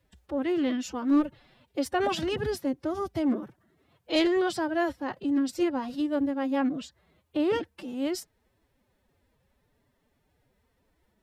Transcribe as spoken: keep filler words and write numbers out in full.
Por Él, en su amor, estamos libres de todo temor. Él nos abraza y nos lleva allí donde vayamos. Él que es